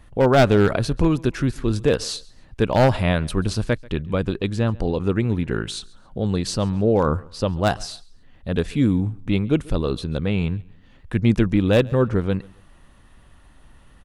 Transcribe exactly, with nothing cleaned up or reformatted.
Or rather, I suppose the truth was this, that all hands were disaffected by the example of the ringleaders, only some more, some less, and a few, being good fellows in the main, could neither be led nor driven